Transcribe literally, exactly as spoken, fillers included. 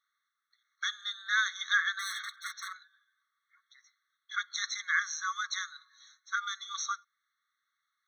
بل لله أعلى حجة حجة عز وجل، فمن يصدق